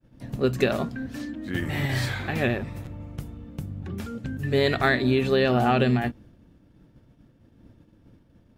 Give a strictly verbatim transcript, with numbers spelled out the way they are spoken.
Let's go. Man, I gotta... Men aren't usually allowed in my...